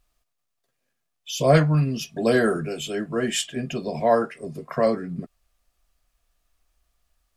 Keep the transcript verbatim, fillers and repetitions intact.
Sirens blared as they raced into the heart of the crowded night.